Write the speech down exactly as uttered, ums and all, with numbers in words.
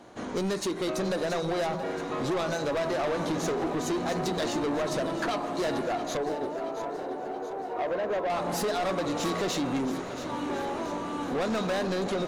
in na ce kai tun daga nan wuya zuwa nan gaba dai a wanke sau uku sai an jika shi da ruwa sharkaf ya jika sau uku. Abu na gaba sai a raba jiki kashi biyu. Wannan bayan da nake